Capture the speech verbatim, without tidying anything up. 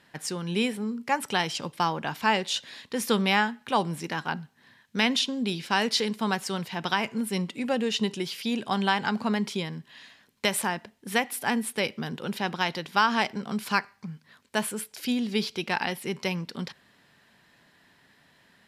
lesen, ganz gleich ob wahr oder falsch, desto mehr glauben sie daran. Menschen, die falsche Informationen verbreiten, sind überdurchschnittlich viel online am Kommentieren. Deshalb setzt ein Statement und verbreitet Wahrheiten und Fakten. Das ist viel wichtiger, als ihr denkt und